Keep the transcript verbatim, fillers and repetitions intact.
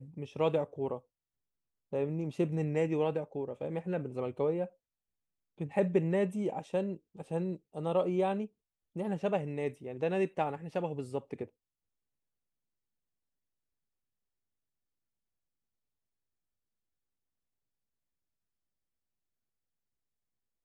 مش رادع كوره، فاهمني؟ مش ابن النادي ورادع كوره، فاهم؟ احنا بالزملكاويه بنحب النادي عشان عشان انا رايي يعني ان احنا شبه النادي، يعني ده النادي بتاعنا، احنا شبهه بالظبط كده.